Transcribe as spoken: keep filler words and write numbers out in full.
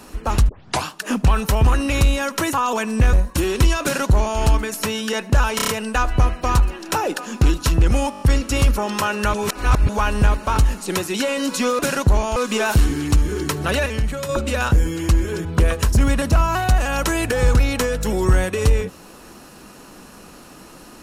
Man for money and free when them Jenny a better call me see you die and that papa. Hey, each in the moving team from man now up one up. See me see you better call ya. Now you show ya. Yeah, see we the joy every day we the too ready.